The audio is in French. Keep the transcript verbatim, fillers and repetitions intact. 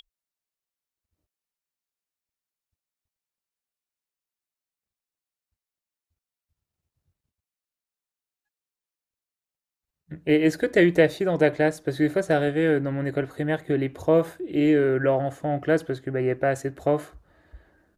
Et est-ce que tu as eu ta fille dans ta classe? Parce que des fois, ça arrivait euh, dans mon école primaire que les profs aient euh, leur enfant en classe parce que bah, il n'y avait pas assez de profs.